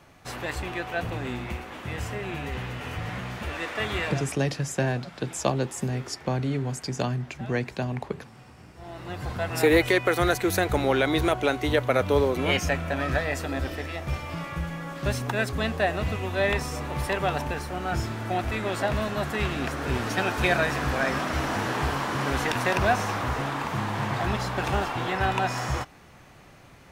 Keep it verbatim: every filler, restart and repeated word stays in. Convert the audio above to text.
Yo trato de, es el, el detalle. It is later said that Solid Snake's body was designed to break down quickly. Sería que hay personas que usan como la misma plantilla para todos, ¿no? Exactamente, a eso me refería. Entonces, si te das cuenta, en otros lugares observa a las personas, como te digo, o sea, no, no estoy echando tierra, dicen por ahí, pero si observas, hay muchas personas que ya nada más